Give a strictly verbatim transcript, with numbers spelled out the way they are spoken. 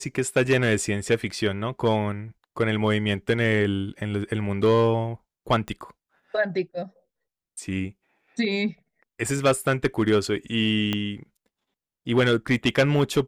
sí que está llena de ciencia ficción, ¿no? Con, con el movimiento en el, en el, el mundo cuántico. Cuántico. Sí. Sí. Ese es bastante curioso y, y bueno, critican mucho